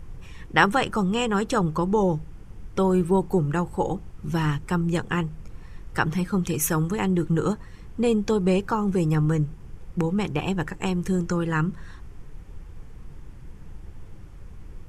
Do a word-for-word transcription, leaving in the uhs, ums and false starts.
Đã vậy còn nghe nói chồng có bồ. Tôi vô cùng đau khổ và căm giận anh. Cảm thấy không thể sống với anh được nữa, nên tôi bế con về nhà mình. Bố mẹ đẻ và các em thương tôi lắm.